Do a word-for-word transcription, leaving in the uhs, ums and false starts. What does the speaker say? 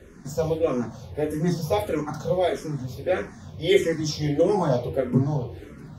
Самое главное, когда ты вместе с автором открываешь для себя, если это еще и новое, то как бы, ну,